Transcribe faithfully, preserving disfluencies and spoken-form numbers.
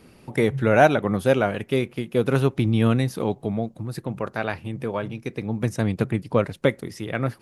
como que explorarla, conocerla, ver qué, qué, qué otras opiniones o cómo, cómo se comporta la gente o alguien que tenga un pensamiento crítico al respecto. Y si ya no es